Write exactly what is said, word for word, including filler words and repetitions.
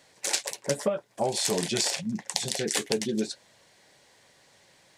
That's fine. Also, just, just if I do this